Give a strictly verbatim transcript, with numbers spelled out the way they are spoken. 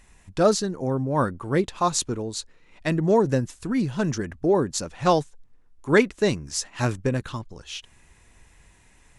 dozen or more great hospitals, and more than three hundred boards of health, great things have been accomplished.